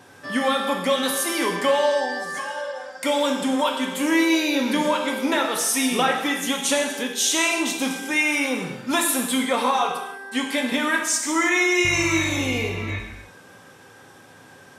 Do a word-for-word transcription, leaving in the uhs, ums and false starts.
You ever gonna see your goals? Go and do what you dream, do what you've never seen. Life is your chance to change the theme. Listen to your heart, you can hear it scream.